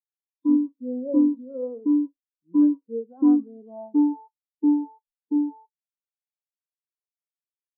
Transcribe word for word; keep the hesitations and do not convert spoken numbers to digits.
नखरा मेरा